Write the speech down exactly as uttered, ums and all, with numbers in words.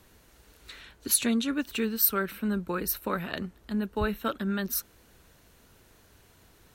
The stranger withdrew the sword from the boy's forehead, and the boy felt immense